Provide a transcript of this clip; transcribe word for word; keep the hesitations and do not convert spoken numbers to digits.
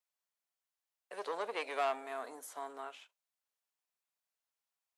Evet, ona bile güvenmiyor insanlar.